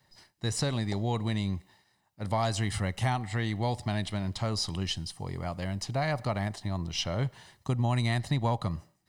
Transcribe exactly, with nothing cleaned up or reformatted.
They're certainly the award-winning advisory for accountantry, wealth management and total solutions for you out there. And today I've got Anthony on the show. Good morning, Anthony. Welcome.